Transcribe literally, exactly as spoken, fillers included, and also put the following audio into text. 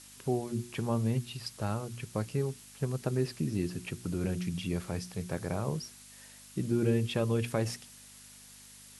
Pô, ultimamente está, tipo, aqui o clima tá meio esquisito. Tipo, durante o dia faz trinta graus e durante a noite faz